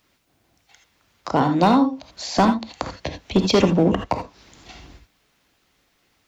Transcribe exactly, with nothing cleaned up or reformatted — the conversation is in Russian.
Канал Санкт-Петербург.